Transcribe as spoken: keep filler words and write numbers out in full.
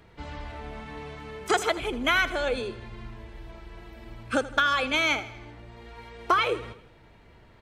ถ้าฉันเห็นหน้าเธออีกเธอตายแน่ไป